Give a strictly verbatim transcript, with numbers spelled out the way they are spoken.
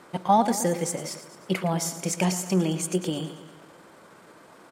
all the surfaces. It was disgustingly sticky.